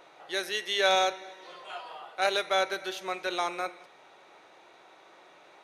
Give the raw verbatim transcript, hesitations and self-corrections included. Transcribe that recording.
यजीदियत, अहले बैत दुश्मन ते लानत।